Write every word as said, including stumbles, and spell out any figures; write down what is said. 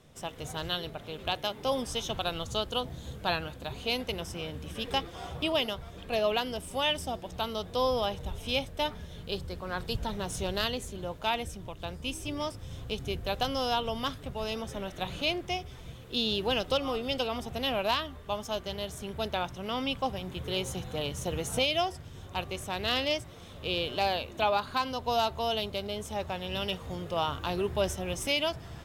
Es artesanal en Parque del Plata, todo un sello para nosotros, para nuestra gente, nos identifica. Y bueno, redoblando esfuerzos, apostando todo a esta fiesta, este, con artistas nacionales y locales importantísimos, este, tratando de dar lo más que podemos a nuestra gente. Y bueno, todo el movimiento que vamos a tener, ¿verdad? Vamos a tener cincuenta gastronómicos, veintitrés este, cerveceros, artesanales, eh, la, trabajando codo a codo la Intendencia de Canelones junto a, al grupo de cerveceros.